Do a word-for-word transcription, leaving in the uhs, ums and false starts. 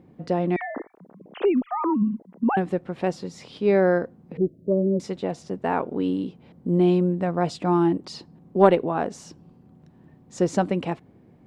Diner. One of the professors here who strongly suggested that we name the restaurant what it was. So something cafe.